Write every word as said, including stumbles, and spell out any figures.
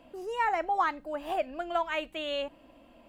เฮียอะไรเมื่อวานกูเห็นมึงลงไอจี